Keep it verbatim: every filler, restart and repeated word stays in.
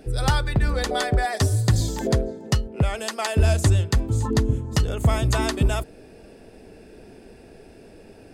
So I'll be doing my best, learning my lessons, still find time enough.